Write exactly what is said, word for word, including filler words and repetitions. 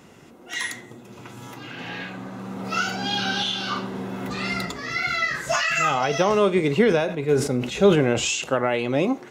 Now, I don't know if you could hear that because some children are screaming.